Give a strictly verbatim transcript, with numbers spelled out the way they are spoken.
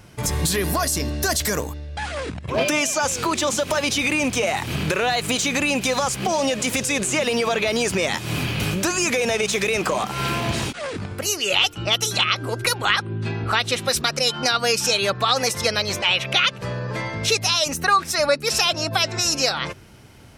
джи восемь точка ру. Ты соскучился по вечегринке? Драйв вечегринки восполнит дефицит зелени в организме. Двигай на вечегринку. Привет, это я, Губка Боб. Хочешь посмотреть новую серию полностью, но не знаешь как? Читай инструкцию в описании под видео.